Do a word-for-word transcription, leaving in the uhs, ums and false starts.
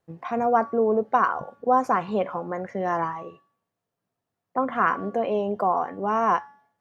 ธนวัฒน์รู้หรือเปล่าว่าสาเหตุของมันคืออะไร? ต้องถามตัวเองก่อนว่า